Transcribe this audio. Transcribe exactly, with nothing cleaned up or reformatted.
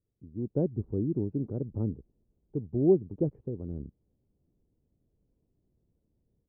یوٗتاہ دِفٲعی روزُن کر بنٛد تہٕ بوز بہٕ کیٛاہ چھُسے ونان۔